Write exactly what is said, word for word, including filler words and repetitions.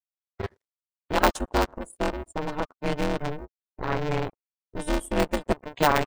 Ya, çok haklısın, sana hak veriyorum. Yani, uzun süredir de bu gerginlik